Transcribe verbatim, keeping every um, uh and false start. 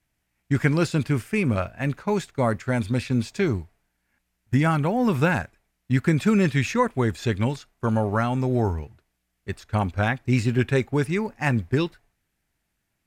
You can listen to FEMA and Coast Guard transmissions too. Beyond all of that, you can tune into shortwave signals from around the world. It's compact, easy to take with you, and built